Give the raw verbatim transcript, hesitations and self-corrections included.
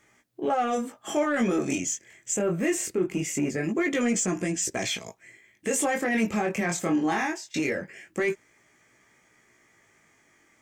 love horror movies. So this spooky season, we're doing something special. This Life Writing podcast from last year breaks